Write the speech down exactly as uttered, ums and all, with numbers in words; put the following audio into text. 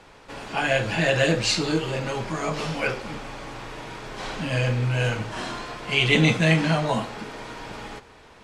I have had absolutely no problem with them, and uh, eat anything I want.